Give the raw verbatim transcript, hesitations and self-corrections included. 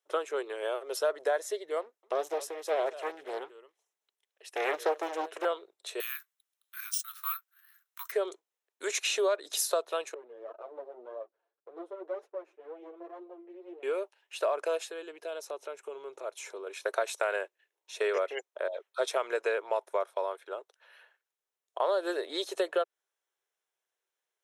satranç oynuyor ya. Mesela bir derse gidiyorum. Bazı derslere mesela erken gidiyorum. İşte yarım saat önce oturuyorum şeye, sınıfa. Bakıyorum üç kişi var, ikisi satranç oynuyor ya. Allah Allah. Ondan sonra ders başlıyor. Yanıma random biri geliyor. İşte arkadaşlarıyla bir tane satranç konumunu tartışıyorlar. İşte kaç tane şey var. e, kaç hamlede mat var falan filan. Ama dedi iyi ki tekrar